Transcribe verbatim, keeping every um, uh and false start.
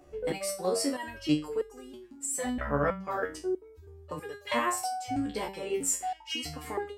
An explosive energy quickly set her apart. Over the past two decades, she's performed